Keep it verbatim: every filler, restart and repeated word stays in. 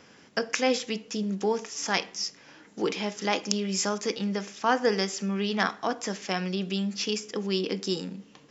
a clash between both sides would have likely resulted in the fatherless Marina otter family being chased away again